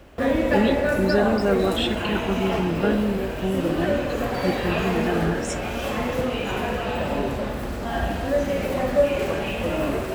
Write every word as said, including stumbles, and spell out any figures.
Oui, nous allons avoir chacun environ vingt mille francs de rente, répondit madame Massy.